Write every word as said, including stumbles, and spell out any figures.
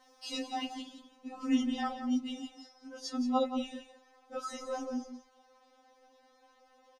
Yw'n iawn i ni, y tymor i, y chylwn.